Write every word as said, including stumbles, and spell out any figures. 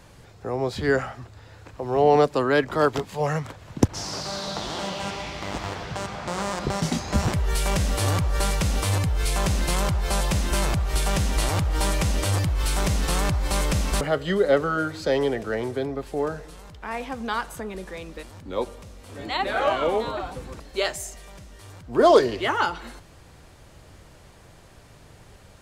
They're almost here. I'm rolling up the red carpet for them. Have you ever sang in a grain bin before? I have not sung in a grain bin. Nope. Never? No. No. Yes. Really? Yeah.